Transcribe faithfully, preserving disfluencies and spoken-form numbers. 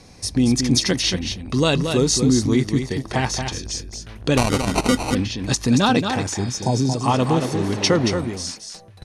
This means constriction. Blood flows smoothly through thick passages. But audible constriction, a stenotic passage, causes audible fluid turbulence.